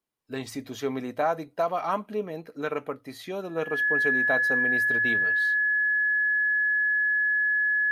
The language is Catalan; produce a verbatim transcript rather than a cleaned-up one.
La institució militar dictava àmpliament la repartició de les responsabilitats administratives.